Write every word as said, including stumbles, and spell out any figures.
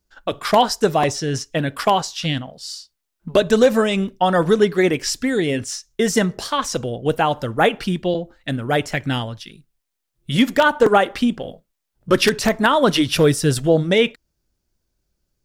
across devices and across channels. But delivering on a really great experience is impossible without the right people and the right technology. You've got the right people, but your technology choices will make